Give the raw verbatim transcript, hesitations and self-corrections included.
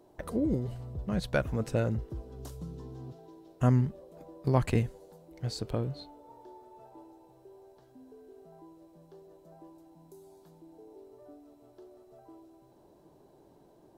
Ooh, nice bet on the turn. I'm lucky, I suppose.